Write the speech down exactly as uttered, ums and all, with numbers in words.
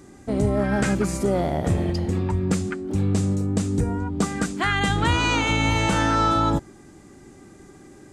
Is dead.